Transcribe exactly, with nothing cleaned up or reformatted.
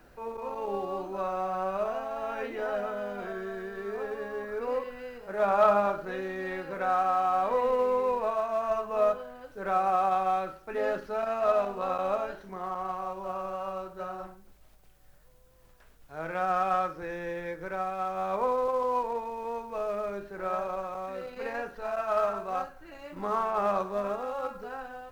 Разыгралась, расплясалась молода. Разыгралась, расплясалась молода.